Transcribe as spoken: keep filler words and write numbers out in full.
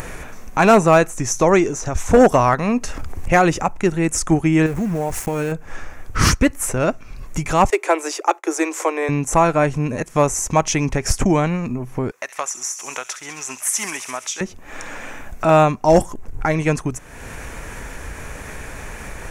Einerseits, die Story ist hervorragend, herrlich abgedreht, skurril, humorvoll, spitze. Die Grafik kann sich, abgesehen von den zahlreichen etwas matschigen Texturen, obwohl etwas ist untertrieben, sind ziemlich matschig, ähm, auch eigentlich ganz gut